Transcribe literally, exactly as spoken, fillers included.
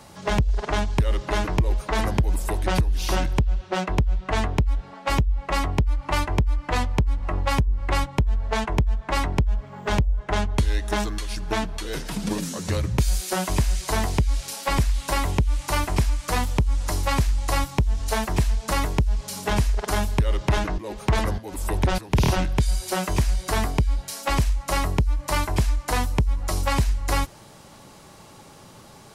Gotta bend the blow, and I'm motherfucking drunk as shit. Yeah, cause I know she bring it back, but I gotta. Gotta bend the blow, and I'm motherfucking drunk as shit.